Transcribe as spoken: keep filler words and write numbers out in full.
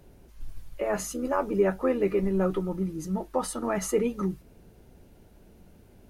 È assimilabile a quelle che nell'automobilismo possono essere i gruppi.